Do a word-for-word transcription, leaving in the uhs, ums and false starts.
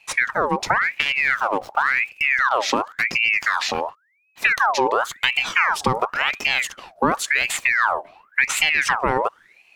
What's next now?